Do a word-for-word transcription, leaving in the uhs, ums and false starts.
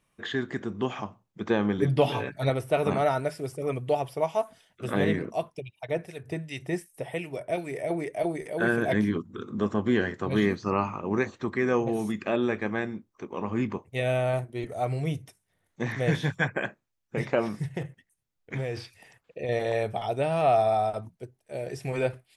شركة الضحى بتعمل الضحى ال... انا بستخدم، انا آه. عن نفسي بستخدم الضحى بصراحه. بالنسبه لي من ايوه. اكتر الحاجات اللي بتدي تيست حلو قوي قوي قوي قوي في آه الاكل. ايوه، ده ده طبيعي طبيعي ماشي. بصراحة، وريحته كده وهو بس بيتقلى كمان تبقى رهيبة. يا بيبقى مميت. ماشي. كمل. ماشي. آه بعدها بت... آه اسمه ايه ده؟